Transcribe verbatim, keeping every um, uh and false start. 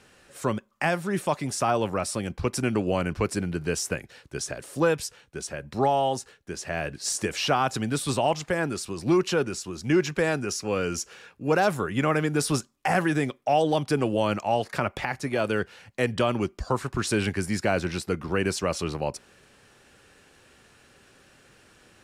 from every fucking style of wrestling and puts it into one and puts it into this thing. This had flips, this had brawls, this had stiff shots. I mean, this was All Japan, this was Lucha, this was New Japan, this was whatever. You know what I mean? This was everything all lumped into one, all kind of packed together and done with perfect precision because these guys are just the greatest wrestlers of all time.